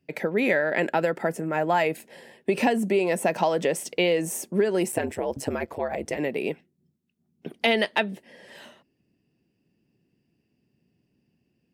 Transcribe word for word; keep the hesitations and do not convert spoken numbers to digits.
my career and other parts of my life, because being a psychologist is really central to my core identity. And I've